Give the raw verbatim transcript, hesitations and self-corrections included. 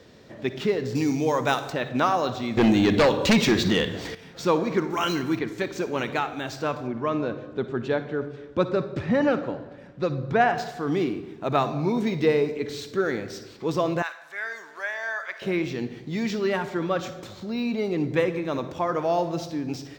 The kids knew more about technology than the adult teachers did. So we could run and we could fix it when it got messed up, and we'd run the, the projector. But the pinnacle, the best for me about movie day experience was on that very rare occasion, usually after much pleading and begging on the part of all of the students,